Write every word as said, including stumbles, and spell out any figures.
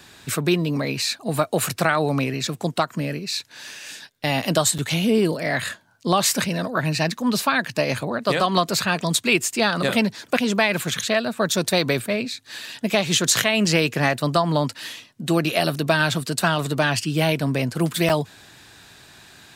die verbinding meer is. Of, of vertrouwen meer is. Of contact meer is. Uh, en dat is natuurlijk heel erg lastig in een organisatie. Ik kom dat vaker tegen hoor. Dat ja. Damlat en Schaakland splitst. Ja, dan, ja. Beginnen, dan beginnen ze beide voor zichzelf. Wordt zo twee B V's. Dan krijg je een soort schijnzekerheid. Want Damland, door die elfde baas of de twaalfde baas die jij dan bent, roept wel